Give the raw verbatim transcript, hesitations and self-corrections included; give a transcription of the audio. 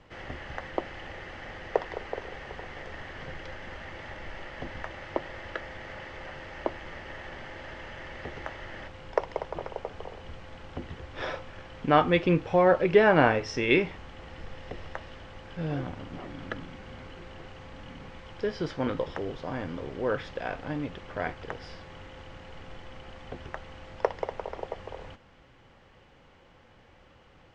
Not making par again, I see. Um, this is one of the holes I am the worst at. I need to practice.